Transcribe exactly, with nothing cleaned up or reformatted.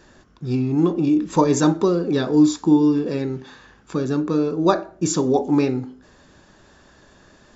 You know, you, for example, ya old school, and for example, what is a walkman?